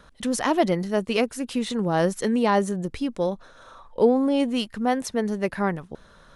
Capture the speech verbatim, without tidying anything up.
It was evident that the execution was, in the eyes of the people, only the commencement of the carnival.